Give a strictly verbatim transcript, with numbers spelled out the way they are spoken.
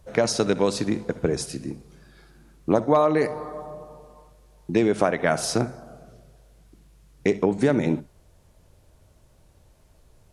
Cassa Depositi e Prestiti, la quale deve fare cassa e ovviamente